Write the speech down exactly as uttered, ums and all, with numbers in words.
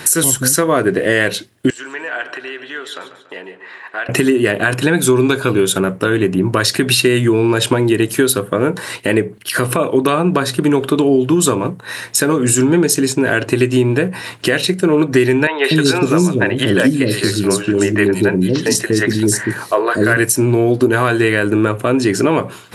Kısa, hı hı. kısa vadede eğer üzülmeni erteleyebiliyorsan, yani ertele yani ertelemek zorunda kalıyorsan, hatta öyle diyeyim, başka bir şeye yoğunlaşman gerekiyorsa falan, yani kafa odağın başka bir noktada olduğu zaman, sen o üzülme meselesini ertelediğinde gerçekten onu derinden yaşadığın zaman, hani illa ki yaşayacaksın o üzülmeyi derinden, içten hissedeceksin. Allah kahretsin, ne oldu, ne hale geldim ben falan diyeceksin ama